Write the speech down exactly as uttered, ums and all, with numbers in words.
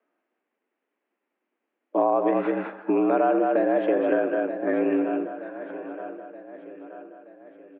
Abi, bunlar harbi fena şeyler.